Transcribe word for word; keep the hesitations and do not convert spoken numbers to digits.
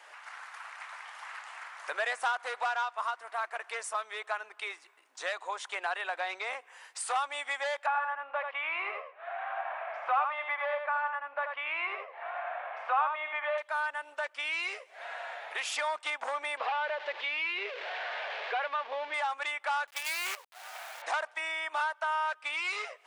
तो मेरे साथ एक बार आप हाथ उठा करके स्वामी विवेकानंद की जय घोष के नारे लगाएंगे। स्वामी विवेकानंद की, स्वामी विवेकानंद की, स्वामी विवेकानंद की। ऋषियों की भूमि भारत की, कर्म भूमि अमेरिका की, धरती माता की।